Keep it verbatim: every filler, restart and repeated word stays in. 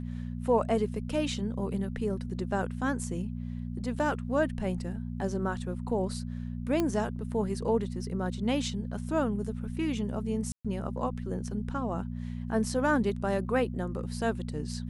For edification or in appeal to the devout fancy, the devout word-painter, as a matter of course, brings out before his auditor's imagination a throne with a profusion of the insignia of opulence and power, and surrounded by a great number of servitors.